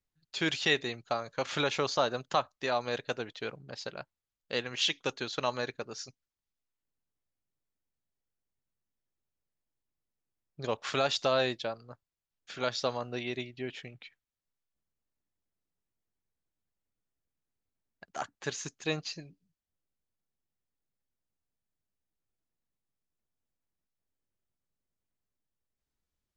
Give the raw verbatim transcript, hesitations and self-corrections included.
Türkiye'deyim kanka. Flash olsaydım tak diye Amerika'da bitiyorum mesela. Elimi şıklatıyorsun, Amerika'dasın. Yok, Flash daha heyecanlı. Flash zamanda geri gidiyor çünkü. Doctor Strange'in